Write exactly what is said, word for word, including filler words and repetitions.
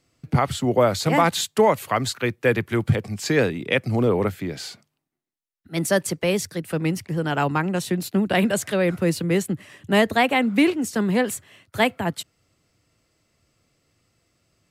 papsugerør, som ja. var et stort fremskridt, da det blev patenteret i atten otteogfirs. Men så et tilbageskridt for menneskeligheden, er der jo mange, der synes nu. Der er en, der skriver ind på sms'en. Når jeg drikker en hvilken som helst, drik der